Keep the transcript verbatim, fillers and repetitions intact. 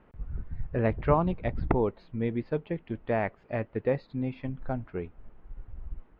Electronic exports may be subject to tax at the destination country.